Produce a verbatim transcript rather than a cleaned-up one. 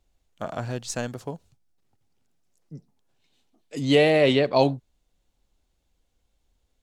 I heard you saying before. Yeah, yep. I'll